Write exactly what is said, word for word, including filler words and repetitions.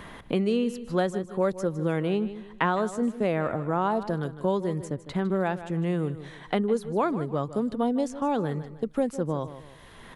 In these pleasant courts of learning, Alison Fair arrived on a golden September afternoon and was warmly welcomed by Miss Harland, the principal.